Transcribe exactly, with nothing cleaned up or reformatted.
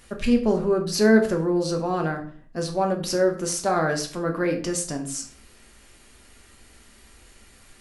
for people who observe the rules of honor as one observed the stars from a great distance.